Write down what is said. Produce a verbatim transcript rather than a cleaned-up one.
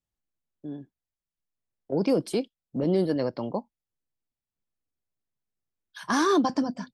음. 어디였지? 몇 년 전에 갔던 거? 아, 맞다, 맞다.